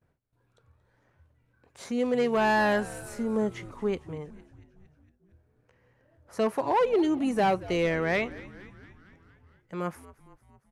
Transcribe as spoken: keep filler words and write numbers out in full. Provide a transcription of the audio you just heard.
Too many wives, too much equipment. So for all you newbies out there, right? And my